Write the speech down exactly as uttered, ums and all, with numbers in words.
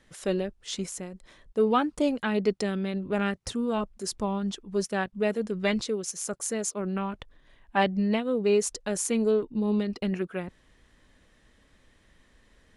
"Philip," she said, "the one thing I determined when I threw up the sponge was that whether the venture was a success or not, I'd never waste a single moment in regret."